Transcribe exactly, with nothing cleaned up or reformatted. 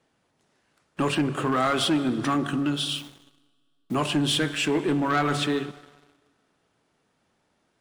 not in carousing and drunkenness, not in sexual immorality,